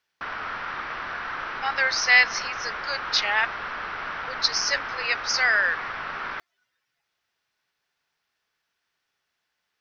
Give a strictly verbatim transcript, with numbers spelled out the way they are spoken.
Mother says he's a good chap, which is simply absurd.